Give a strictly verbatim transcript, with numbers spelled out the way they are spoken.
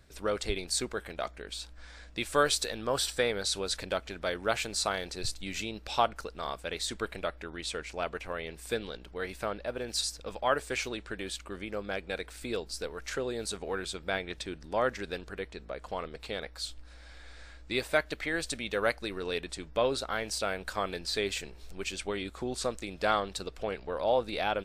with rotating superconductors. The first and most famous was conducted by Russian scientist Eugene Podkletnov at a superconductor research laboratory in Finland, where he found evidence of artificially produced gravitomagnetic fields that were trillions of orders of magnitude larger than predicted by quantum mechanics. The effect appears to be directly related to Bose-Einstein condensation, which is where you cool something down to the point where all of the atoms